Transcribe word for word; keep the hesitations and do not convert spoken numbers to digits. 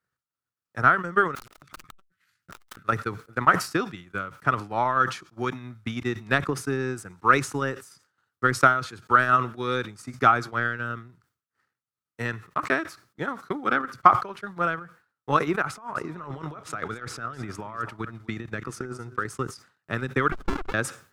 And I remember when it was like the, there might still be the kind of large wooden beaded necklaces and bracelets, very stylish, just brown wood, and you see guys wearing them. And okay, it's, you know, cool, whatever, it's pop culture, whatever. Well, even I saw even on one website where they were selling these large wooden beaded necklaces and bracelets, and that they were as